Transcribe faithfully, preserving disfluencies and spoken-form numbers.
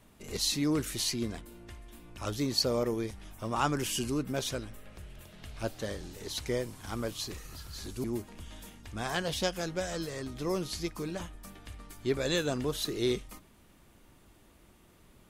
السيول في سيناء عاوزين يصوروا ايه؟ هم عملوا السدود مثلا، حتى الاسكان عمل سدود. ما انا شغل بقى الدرونز دي كلها، يبقى نقدر نبص ايه